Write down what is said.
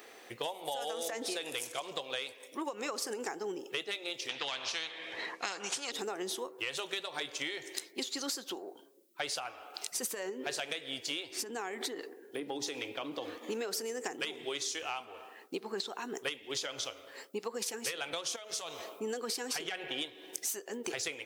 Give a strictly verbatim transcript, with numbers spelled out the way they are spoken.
如果冇聖靈感動你，如果沒有聖靈感動你，你聽見傳道人說，呃，你聽見傳道人說，耶穌基督係主，耶穌基督是主，係神，是神，係神嘅兒子，神的兒子，你冇聖靈感動，你沒有聖靈的感動，你唔會說阿門，你不會說阿門，你唔會相信，你不會相信，你能夠相信，你能夠相信係恩典，是恩典，係聖靈。